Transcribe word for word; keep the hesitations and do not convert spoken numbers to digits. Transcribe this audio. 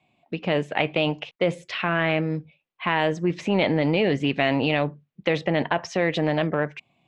because I think this time has, we've seen it in the news even, you know, there's been an upsurge in the number of